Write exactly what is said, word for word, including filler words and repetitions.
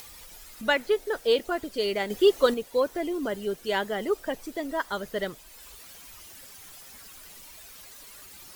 బడ్జెట్ను ఏర్పాటు చేయడానికి కొన్ని కోతలు మరియు త్యాగాలు ఖచ్చితంగా అవసరం.